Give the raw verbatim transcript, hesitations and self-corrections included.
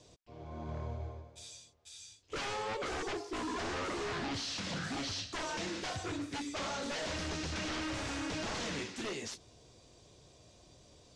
cuarenta principales. tres